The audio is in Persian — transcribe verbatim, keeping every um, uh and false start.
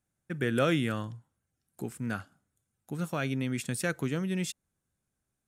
بلایی ها. گفت نه. گفت خب اگه نمیشناسی از کجا میدونی